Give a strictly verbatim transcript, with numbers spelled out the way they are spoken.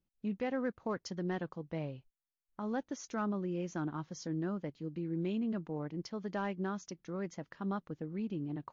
You'd better report to the medical bay. I'll let the Strama liaison officer know that you'll be remaining aboard until the diagnostic droids have come up with a reading and a